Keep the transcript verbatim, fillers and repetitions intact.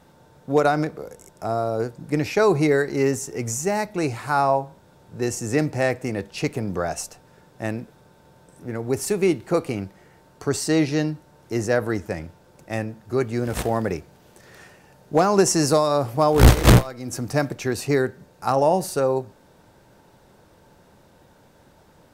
What I'm uh, going to show here is exactly how this is impacting a chicken breast. And you know, with sous vide cooking, precision is everything, and good uniformity. While this is uh, while we're logging some temperatures here, I'll also